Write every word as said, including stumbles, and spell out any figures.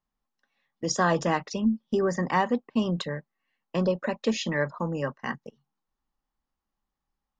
Besides acting, he was an avid painter and a practitioner of homeopathy.